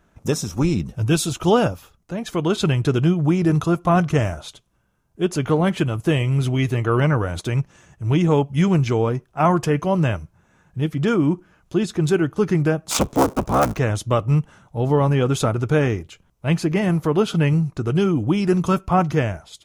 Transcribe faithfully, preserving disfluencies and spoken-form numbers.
This is Weed. And this is Cliff. Thanks for listening to the new Weed and Cliff podcast. It's a collection of things we think are interesting, and we hope you enjoy our take on them. And if you do, please consider clicking that Support the Podcast button over on the other side of the page. Thanks again for listening to the new Weed and Cliff podcast.